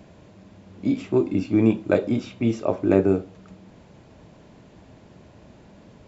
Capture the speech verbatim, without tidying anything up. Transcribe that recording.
Each foot is unique like each piece of leather.